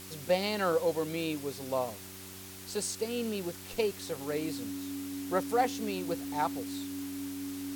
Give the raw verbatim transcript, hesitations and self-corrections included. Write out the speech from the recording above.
His banner over me was love. Sustain me with cakes of raisins. Refresh me with apples.